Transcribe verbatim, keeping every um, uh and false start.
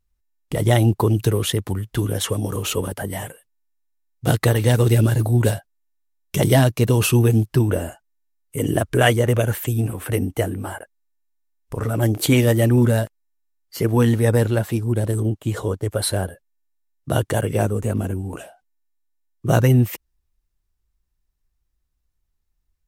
que allá encontró sepultura su amoroso batallar. Va cargado de amargura, que allá quedó su ventura, en la playa de Barcino frente al mar. Por la manchega llanura se vuelve a ver la figura de Don Quijote pasar. Va cargado de amargura, va vencido.